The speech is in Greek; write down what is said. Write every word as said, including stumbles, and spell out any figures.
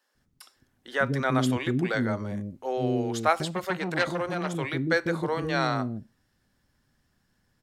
Για, για την αναστολή, αναστολή που λέγαμε. Ο, ο Στάθης που έφαγε τρία χρόνια αναστολή, πέντε χρόνια